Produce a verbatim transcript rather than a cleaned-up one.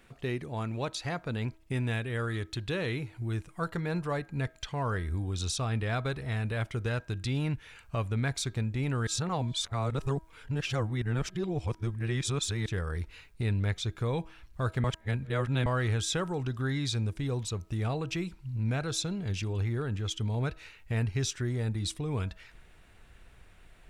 Update on what's happening in that area today with Archimandrite Nectari, who was assigned abbot and after that the dean of the Mexican deanery in Mexico. Archimandrite Nectari has several degrees in the fields of theology, medicine, as you will hear in just a moment, and history, and he's fluent